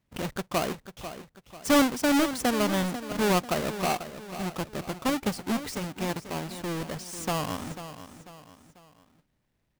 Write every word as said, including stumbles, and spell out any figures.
ehkä kaikki. Se on, se on yksi sellainen ruoka, joka, joka tuota, kaikessa yksinkertaisuudessaan